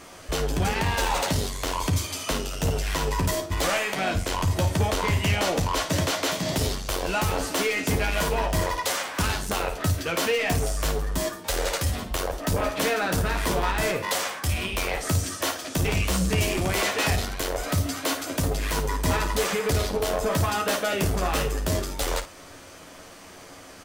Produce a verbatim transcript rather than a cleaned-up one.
Wow! Ravers, we're fucking you. Last page in the book. Answer, the bass. We're killers, that's why. Yes. D C, where you there? As we give it a quarter pound of baseline.